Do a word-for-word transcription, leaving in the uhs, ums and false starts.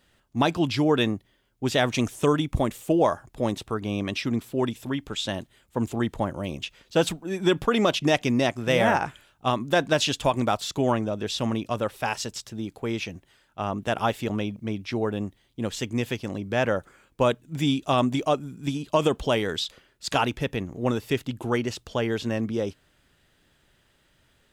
Michael Jordan was averaging thirty point four points per game and shooting forty-three percent from three-point range. So that's they're pretty much neck and neck there. Yeah. Um, that that's just talking about scoring, though. There's so many other facets to the equation um, that I feel made made Jordan, you know, significantly better. But the um, the uh, the other players, Scottie Pippen, one of the fifty greatest players in the N B A.